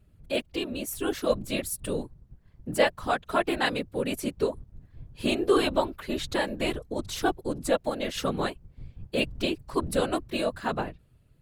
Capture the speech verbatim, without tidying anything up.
একটি মিশ্র সবজির স্টু, যা খটখটে নামে পরিচিত, হিন্দু এবং খ্রিস্টানদের উৎসব উদযাপনের সময় একটি খুব জনপ্রিয় খাবার।